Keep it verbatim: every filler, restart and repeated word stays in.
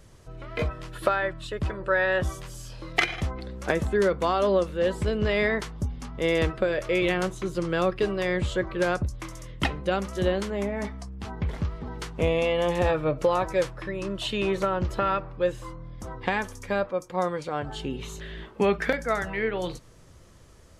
five chicken breasts. I threw a bottle of this in there and put eight ounces of milk in there, shook it up, and dumped it in there. And I have a block of cream cheese on top with half a cup of Parmesan cheese. We'll cook our noodles.